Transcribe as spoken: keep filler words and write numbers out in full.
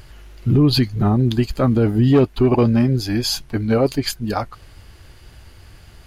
Lusignan liegt an der Via Turonensis, dem nördlichsten Jakobsweg.